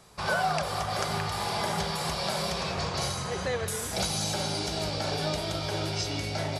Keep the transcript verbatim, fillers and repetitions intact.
Stay with me.